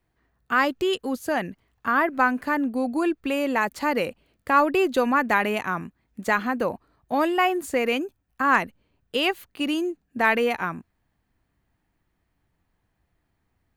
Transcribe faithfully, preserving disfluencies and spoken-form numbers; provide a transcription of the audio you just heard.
I T ᱩᱥᱚᱱ ᱟᱨ ᱵᱟᱝᱠᱷᱟᱱ Google play ᱞᱟᱪᱷᱟ ᱨᱮ ᱠᱟᱹᱣᱰᱤ ᱡᱚᱢᱟ ᱫᱟᱲᱮᱭᱟᱜ ᱟᱢ, ᱡᱟᱦᱟᱸ ᱫᱚ ᱚᱱᱞᱟᱭᱤᱱ ᱥᱮᱨᱮᱧ ᱟᱨ ᱮᱯᱷ ᱠᱤᱨᱤᱧ ᱫᱟᱲᱮᱭᱟᱜ ᱟᱢ ᱾